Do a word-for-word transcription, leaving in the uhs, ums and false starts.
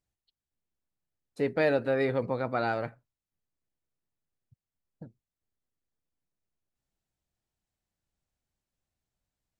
Sí, pero te dijo en pocas palabras.